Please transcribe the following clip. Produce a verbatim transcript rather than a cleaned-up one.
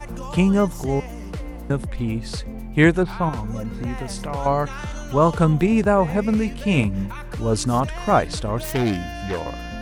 King of glory, of peace, hear the song and see the star. Welcome be thou heavenly King, was not Christ our Savior?